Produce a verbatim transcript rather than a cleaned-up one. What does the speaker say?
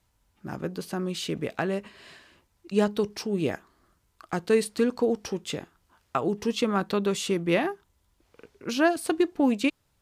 nawet do samej siebie, ale ja to czuję, a to jest tylko uczucie. A uczucie ma to do siebie, że sobie pójdzie